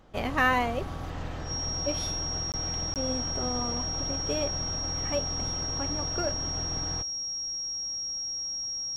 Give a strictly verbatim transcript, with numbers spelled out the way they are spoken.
えはい。よし。えっ、ー、とこれではいここに置く。